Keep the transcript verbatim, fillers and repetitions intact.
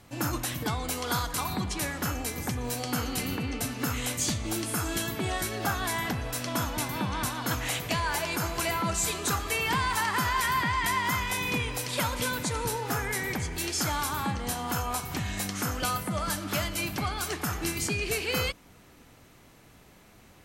老牛拉套劲儿不松，青丝变白发，改不了心中的爱。条条皱儿记下了，苦辣酸甜的风雨心。